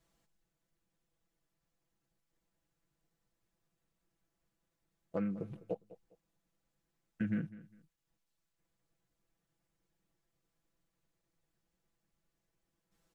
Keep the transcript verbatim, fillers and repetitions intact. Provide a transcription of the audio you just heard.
Anladım. Hı hı.